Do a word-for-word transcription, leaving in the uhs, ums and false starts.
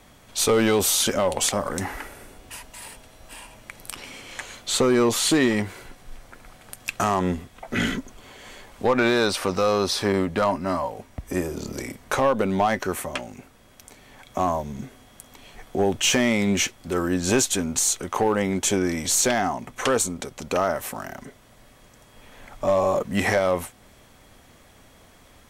So you'll see, oh, sorry. So you'll see um, what it is for those who don't know is the carbon microphone um, will change the resistance according to the sound present at the diaphragm. Uh, you have